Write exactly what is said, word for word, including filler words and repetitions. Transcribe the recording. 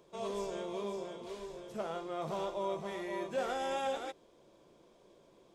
تنها امیدم